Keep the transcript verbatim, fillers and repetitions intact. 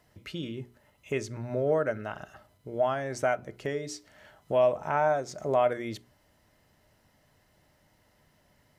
P is more than that. Why is that the case? Well, as a lot of these